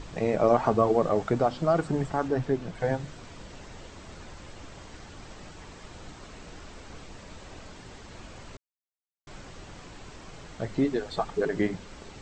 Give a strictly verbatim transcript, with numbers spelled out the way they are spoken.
ايه اروح ادور او كده عشان اعرف ان في حد هيفيدني، فاهم؟ اكيد يا صاحبي، رجيت.